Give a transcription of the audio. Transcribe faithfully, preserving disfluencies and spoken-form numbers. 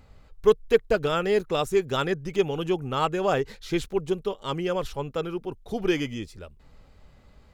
প্রত্যেকটা গানের ক্লাসে গানের দিকে মনোযোগ না দেওয়ায় শেষ পর্যন্ত আমি আমার সন্তানের উপর খুব রেগে গিয়েছিলাম।